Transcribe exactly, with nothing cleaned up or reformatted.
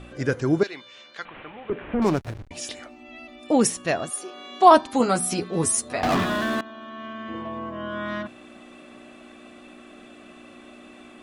i da te uverim kako sam uvek samo na tebe mislio. Uspeo si. Potpuno si uspeo.